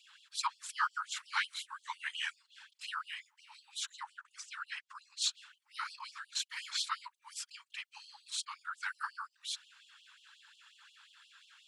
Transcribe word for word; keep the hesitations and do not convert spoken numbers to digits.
some farmers' wives were going in, carrying bowls covered with their aprons, while others passed out with empty bowls under their arms.